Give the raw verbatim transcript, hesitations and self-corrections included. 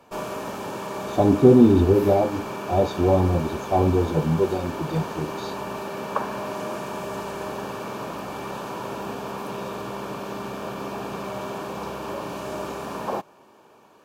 Fanconi is regarded as one of the founders of modern pediatrics.